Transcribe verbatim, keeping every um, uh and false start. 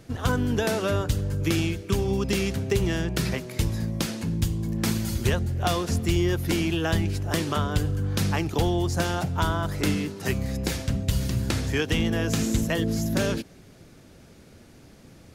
Andere, wie du die Dinge checkt, wird aus dir vielleicht einmal ein großer Architekt, für den es selbstverständlich